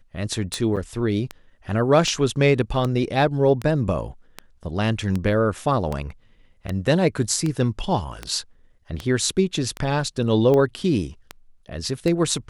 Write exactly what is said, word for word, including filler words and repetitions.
answered two or three, and a rush was made upon the Admiral Benbow, the lantern-bearer following, and then I could see them pause, and hear speeches passed in a lower key, as if they were surprised